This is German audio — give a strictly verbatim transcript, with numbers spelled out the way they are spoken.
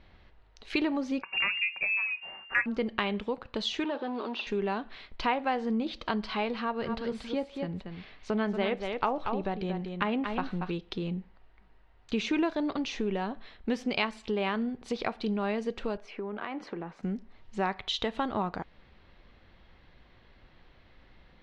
Viele Musik haben den Eindruck, dass Schülerinnen und Schüler teilweise nicht an Teilhabe interessiert sind, sondern selbst auch lieber den einfachen Weg gehen. Die Schülerinnen und Schüler müssen erst lernen, sich auf die neue Situation einzulassen, sagt Stefan Orger.